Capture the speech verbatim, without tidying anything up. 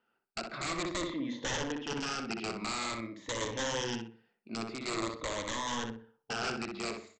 a conversation you started with your mom? Did your mom say, hey, you know, T J, what's going on? Or was it just